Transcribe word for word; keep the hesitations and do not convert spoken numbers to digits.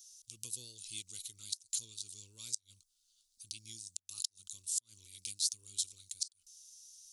but above all he had recognised the colours of Earl Risingham, and he knew that the battle had gone finally against the Rose of Lancaster.